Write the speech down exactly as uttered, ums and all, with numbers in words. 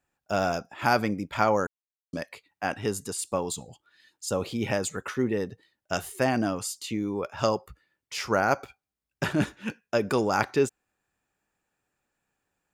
uh, having the power at his disposal. So he has recruited uh, Thanos to help trap a Galactus